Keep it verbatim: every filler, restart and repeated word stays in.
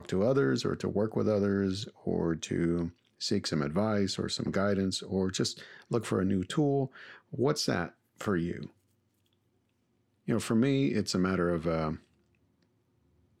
to others or to work with others or to seek some advice or some guidance or just look for a new tool. What's that for you? You know, for me, it's a matter of uh,